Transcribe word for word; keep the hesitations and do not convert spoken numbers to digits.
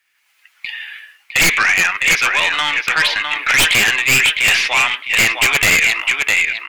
Abraham is a well-known person in Christianity, Islam, and Judaism.